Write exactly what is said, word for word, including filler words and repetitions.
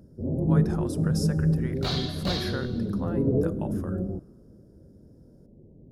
White House Press Secretary Ari Fleischer declined the offer.